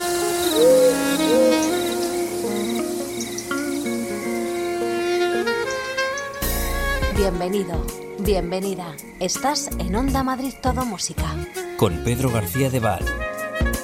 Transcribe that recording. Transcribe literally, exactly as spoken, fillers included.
Bienvenido, bienvenida. Estás en Onda Madrid Todo Música. Con Pedro García de Val.